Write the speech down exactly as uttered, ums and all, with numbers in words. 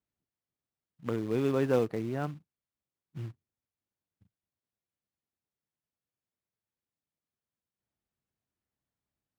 Bởi bởi vì bây giờ cái, ưm ừm.